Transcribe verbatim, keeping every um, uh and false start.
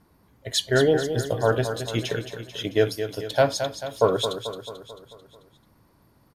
Experience is the hardest teacher. She gives the test first.